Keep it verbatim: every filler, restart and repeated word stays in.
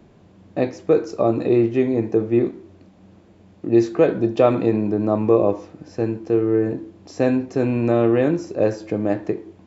experts on ageing interviewed described the jump in the number of centenarians as dramatic